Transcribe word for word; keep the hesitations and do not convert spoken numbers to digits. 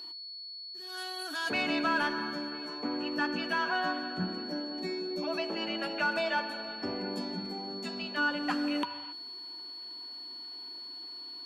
मेरे वाला इतना किदा होवे तेरे नंगा मेरा जुत्ती नाल टक